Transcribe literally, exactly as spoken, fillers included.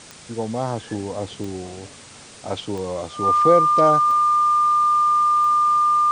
algo más a su, a su, a su, a su oferta.